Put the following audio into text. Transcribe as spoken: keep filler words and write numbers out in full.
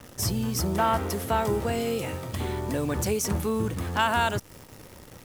Seas not too far away, no more tasting food. I had a